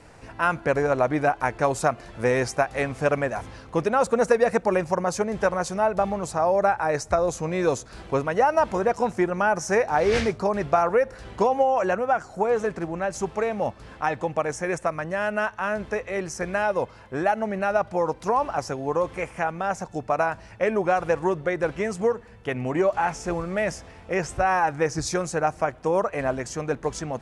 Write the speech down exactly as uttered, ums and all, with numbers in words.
han perdido la vida a causa de esta enfermedad. Continuamos con este viaje por la información internacional. Vámonos ahora a Estados Unidos. Pues mañana podría confirmarse a Amy Coney Barrett como la nueva juez del Tribunal Supremo. Al comparecer esta mañana ante el Senado, la nominada por Trump aseguró que jamás ocupará el lugar de Ruth Bader Ginsburg, quien murió hace un mes. Esta decisión será factor en la elección del próximo